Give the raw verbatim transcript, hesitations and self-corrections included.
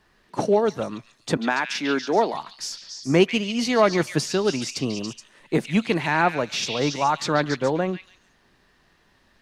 core them to match your door locks. Make it easier on your facilities team. If you can have like Schlage locks around your building,